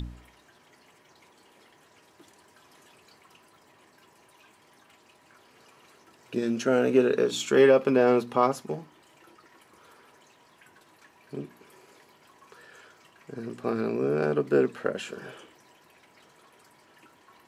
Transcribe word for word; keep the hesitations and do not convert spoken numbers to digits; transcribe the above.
Again, trying to get it as straight up and down as possible. And applying a little bit of pressure.